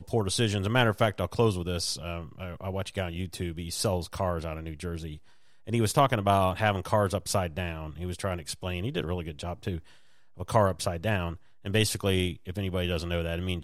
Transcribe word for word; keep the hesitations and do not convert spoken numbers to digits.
poor decisions. As a matter of fact, I'll close with this. Um, I, I watch a guy on YouTube. He sells cars out of New Jersey, and he was talking about having cars upside down. He was trying to explain. He did a really good job, too, of a car upside down. And basically, if anybody doesn't know that, it means